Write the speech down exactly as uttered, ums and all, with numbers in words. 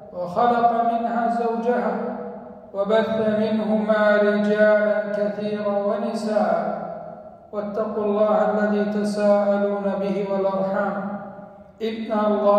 وخلق منها زوجها وبث منهما رجالا كثيرا ونساء واتقوا الله الذي تساءلون به والأرحام إن الله